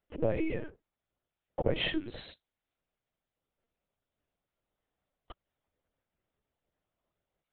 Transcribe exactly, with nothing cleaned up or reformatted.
my uh, questions.